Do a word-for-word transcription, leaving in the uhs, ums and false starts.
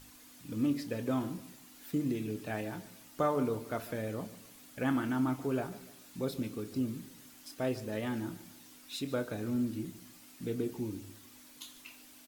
lo mix da dom fili lutaya Paulo Cafero Rama Namakula Boss Mikotim Spice Diana Shiba Karungi Bebe Cool.